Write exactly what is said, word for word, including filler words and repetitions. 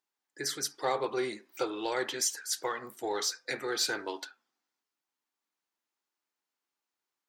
This was probably the largest Spartan force ever assembled.